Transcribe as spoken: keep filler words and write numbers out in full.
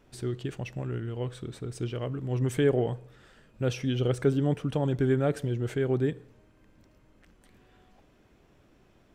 C'est ok, franchement, le, le Rox, c'est gérable. Bon, je me fais héros. Hein. Là, je, suis, je reste quasiment tout le temps à mes P V max, mais je me fais héroder.